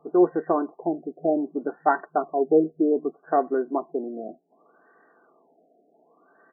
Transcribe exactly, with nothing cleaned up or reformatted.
but also trying to come to terms with the fact that I won't be able to travel as much anymore.